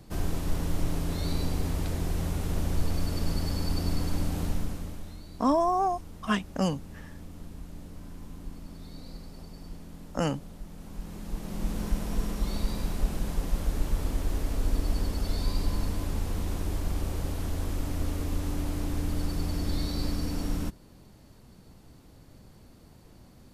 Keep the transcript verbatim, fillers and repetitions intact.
ああ、はい、うん。うん。